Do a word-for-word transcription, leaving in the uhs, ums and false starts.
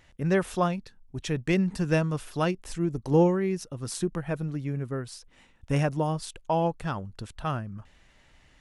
In their flight, which had been to them a flight through the glories of a superheavenly universe, they had lost all count of time.